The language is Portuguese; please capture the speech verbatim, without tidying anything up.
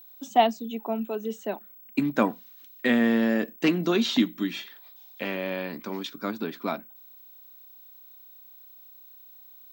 processo de composição? Então, é, tem dois tipos. É, então, vou explicar os dois, claro.